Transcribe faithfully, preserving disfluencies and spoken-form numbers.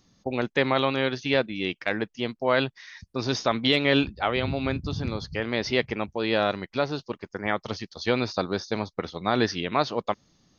con el tema de la universidad y dedicarle tiempo a él. Entonces también él, había momentos en los que él me decía que no podía darme clases porque tenía otras situaciones, tal vez temas personales y demás, o también